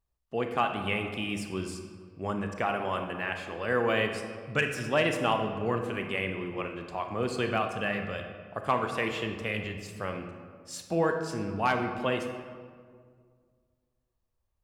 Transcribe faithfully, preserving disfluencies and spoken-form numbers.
Boycott the Yankees was one that's got him on the national airwaves, but it's his latest novel, Born for the Game, that we wanted to talk mostly about today, but our conversation tangents from sports and why we play